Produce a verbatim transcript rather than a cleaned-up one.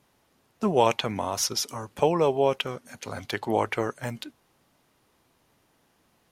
The water masses are polar water, Atlantic water and